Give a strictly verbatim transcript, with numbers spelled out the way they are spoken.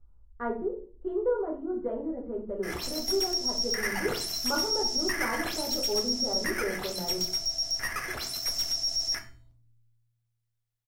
అయితే హిందూ మరియు జైన రచయితలు పృథ్వీరాజ్ హత్యకు ముందు మహమ్మద్ను చాణక్యులు ఓడించారని పేర్కొన్నారు.